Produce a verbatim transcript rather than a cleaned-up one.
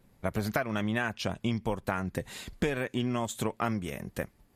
rappresentare una minaccia importante per il nostro ambiente.